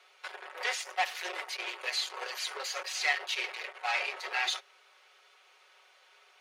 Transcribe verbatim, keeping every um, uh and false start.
This affinity was, was substantiated by international